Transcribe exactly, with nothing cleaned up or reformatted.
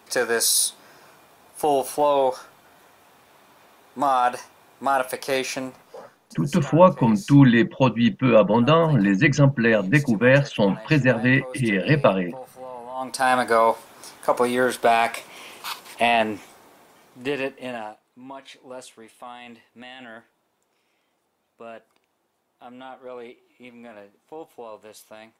to this full flow mod modification. Toutefois, comme tous les produits peu abondants, les exemplaires découverts sont préservés et réparés. Did it in a much less refined manner, but I'm not really even going to full flow this thing.